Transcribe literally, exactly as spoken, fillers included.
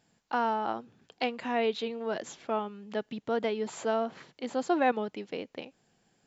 uh encouraging words from the people that you serve is also very motivating.